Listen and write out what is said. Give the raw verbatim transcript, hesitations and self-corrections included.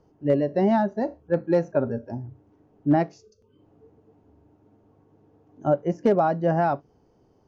ले लेते हैं, यहाँ से रिप्लेस कर देते हैं, नेक्स्ट। और इसके बाद जो है आप